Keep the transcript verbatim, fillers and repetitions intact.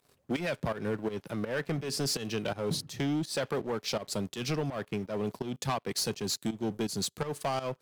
we have partnered with American Business Engine to host two separate workshops on digital marketing that will include topics such as Google Business Profile,